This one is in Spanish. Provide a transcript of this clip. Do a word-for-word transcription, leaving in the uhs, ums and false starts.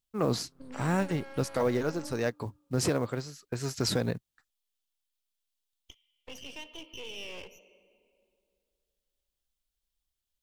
Los, ay, los Caballeros del Zodiaco. No sé si a lo mejor esos, esos te suenen. Pues fíjate que